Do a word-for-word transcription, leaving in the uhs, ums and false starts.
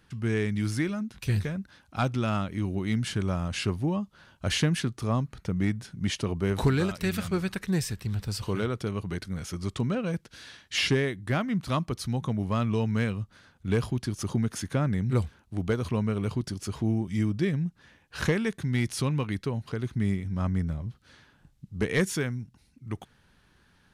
בניו זילנד, כן. כן? עד לאירועים של השבוע, השם של טראמפ תמיד משתרבב. כולל הטבח בבית הכנסת, אם אתה זוכר. כולל הטבח בבית הכנסת. זאת אומרת, שגם אם טראמפ עצמו כמובן לא אומר, לכו תרצחו מקסיקנים, לא. והוא בטח לא אומר, לכו תרצחו יהודים, חלק מצאן מרעיתו, חלק ממאמיניו, בעצם